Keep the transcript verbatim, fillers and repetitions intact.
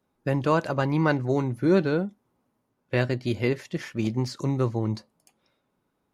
Wenn dort aber niemand wohnen würde, wäre die Hälfte Schwedens unbewohnt.